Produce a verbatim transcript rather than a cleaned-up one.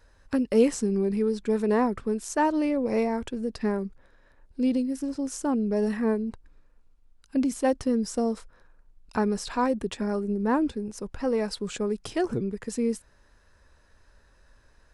and Æson when he was driven out went sadly away out of the town, leading his little son by the hand. And he said to himself, I must hide the child in the mountains, or Pelias will surely kill him because he is